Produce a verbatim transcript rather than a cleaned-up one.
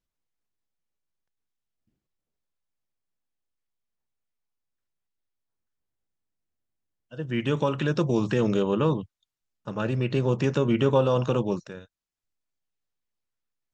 अरे video call के लिए तो बोलते होंगे वो लोग। हमारी मीटिंग होती है तो वीडियो कॉल ऑन करो बोलते हैं।